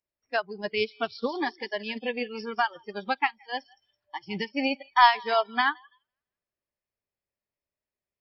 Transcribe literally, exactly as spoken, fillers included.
que avui mateix persones que tenien previst reservar les seves vacances hagin decidit ajornar